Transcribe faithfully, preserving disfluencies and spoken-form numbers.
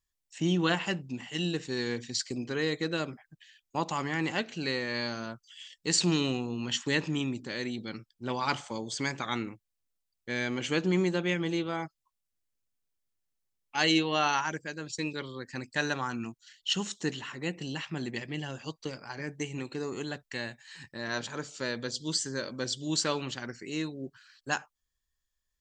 في واحد محل في في اسكندرية كده، مح- مطعم يعني أكل، آه، اسمه مشويات ميمي تقريبا، لو عارفه أو سمعت عنه. آه، مشويات ميمي ده بيعمل إيه بقى؟ أيوة، عارف آدم سينجر كان اتكلم عنه. شفت الحاجات اللحمة اللي بيعملها ويحط عليها الدهن وكده، ويقول لك آه، آه، مش عارف، آه، بسبوسة بسبوسة ومش عارف إيه و... لا،